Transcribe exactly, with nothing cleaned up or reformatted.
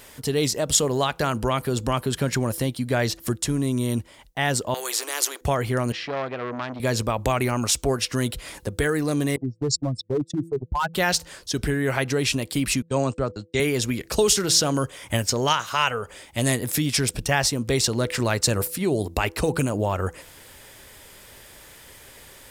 Today's episode of Locked On Broncos, Broncos Country, I want to thank you guys for tuning in as always. And as we part here on the show, I got to remind you guys about Body Armor Sports Drink. The Berry Lemonade is this month's go-to for the podcast. Superior hydration that keeps you going throughout the day as we get closer to summer and it's a lot hotter. And then it features potassium-based electrolytes that are fueled by coconut water.